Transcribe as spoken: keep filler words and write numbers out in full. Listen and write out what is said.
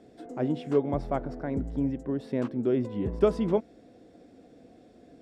a gente viu algumas facas caindo quinze por cento em dois dias. Então assim, vamos